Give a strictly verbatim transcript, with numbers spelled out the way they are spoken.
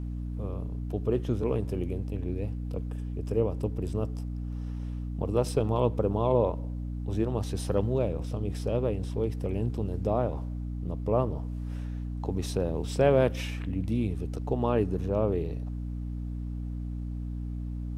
povprečju zelo inteligentni ljudje, tako je treba to priznati. Morda se malo premalo oziroma se sramujejo samih sebe in svojih talentov ne dajo na plano. Ko bi se vse več ljudi v tako mali državi